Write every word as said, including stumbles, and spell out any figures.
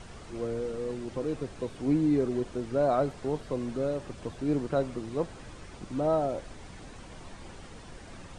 وطريقة التصوير وانت ازاي عايز توصل ده في التصوير بتاعك بالظبط مع